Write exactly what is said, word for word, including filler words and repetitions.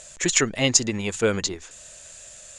Tristram answered in the affirmative.